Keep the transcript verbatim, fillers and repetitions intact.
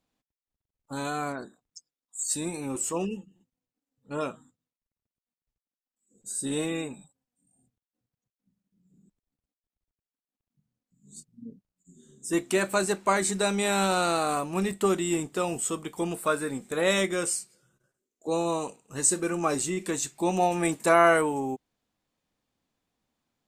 Ah, sim, eu sou um. Ah, sim. Você quer fazer parte da minha monitoria, então, sobre como fazer entregas, com receber umas dicas de como aumentar o.